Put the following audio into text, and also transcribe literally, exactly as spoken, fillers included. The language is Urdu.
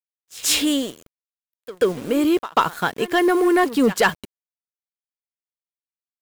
چھی، تم میرے پاخانے کا نمونہ کیوں چاہتے